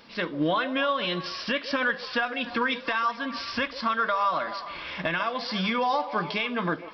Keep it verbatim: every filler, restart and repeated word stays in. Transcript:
It's at one million six hundred seventy-three thousand six hundred dollars. And I will see you all for game number